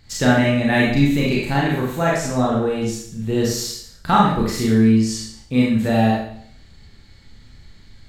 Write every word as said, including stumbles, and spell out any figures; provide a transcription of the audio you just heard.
stunning, and I do think it kind of reflects in a lot of ways this comic book series in that